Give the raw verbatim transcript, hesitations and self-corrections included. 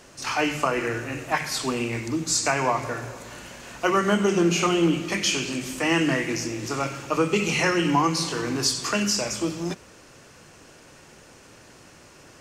TIE Fighter and X-Wing and Luke Skywalker. I remember them showing me pictures in fan magazines of a, of a big hairy monster and this princess with